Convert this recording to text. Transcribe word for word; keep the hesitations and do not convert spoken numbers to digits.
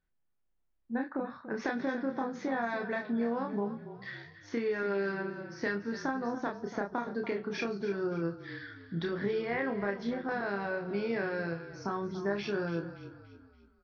D'accord. Ça me fait un peu penser à Black Mirror. Bon, c'est euh, c'est un peu ça, non? Ça, ça part de quelque chose de, de réel, on va dire, euh, mais euh, ça envisage. euh,